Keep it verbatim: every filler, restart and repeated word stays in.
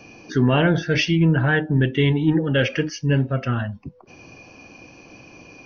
zu Meinungsverschiedenheiten mit den ihn unterstützenden Parteien.